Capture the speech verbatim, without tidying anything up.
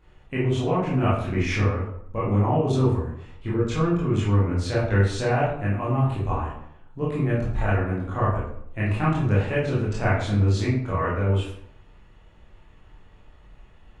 It was large enough to be sure, but when all was over, he returned to his room and sat there sad and unoccupied, looking at the pattern in the carpet, and counting the heads of the tacks in the zinc guard that was